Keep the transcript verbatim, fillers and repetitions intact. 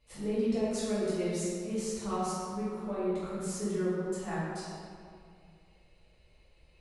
To Lady Dyke's relatives, this task required considerable tact.